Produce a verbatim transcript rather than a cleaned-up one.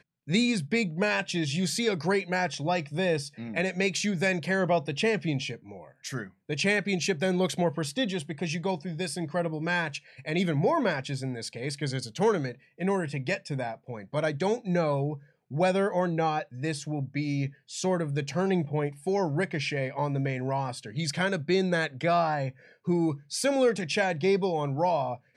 these big matches, you see a great match like this, mm. and it makes you then care about the championship more. True. The championship then looks more prestigious because you go through this incredible match, and even more matches in this case, because it's a tournament, in order to get to that point. But I don't know whether or not this will be sort of the turning point for Ricochet on the main roster. He's kind of been that guy who, similar to Chad Gable on Raw,